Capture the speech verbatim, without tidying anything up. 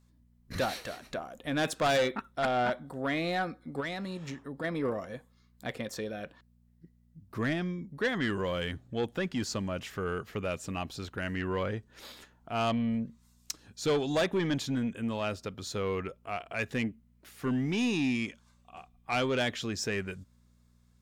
dot, dot, dot. And that's by uh, Graham, Grammy, Grammy Roy. I can't say that. Graham, Grammy Roy. Well, thank you so much for, for that synopsis, Grammy Roy. Um, so like we mentioned in, in the last episode, I, I think for me, I would actually say that